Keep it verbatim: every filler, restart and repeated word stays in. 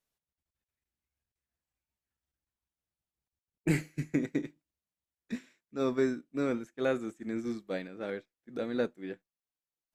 No, pues, no, es que las dos tienen sus vainas. A ver, dame la tuya.